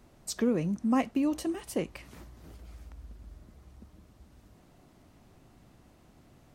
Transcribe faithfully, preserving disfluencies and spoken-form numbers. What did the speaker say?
Screwing might be automatic.